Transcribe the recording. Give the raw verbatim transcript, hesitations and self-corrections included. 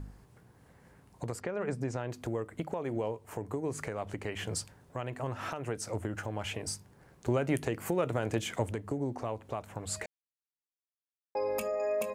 Autoscaler is designed to work equally well for Google Scale applications running on hundreds of virtual machines, to let you take full advantage of the Google Cloud Platform scale.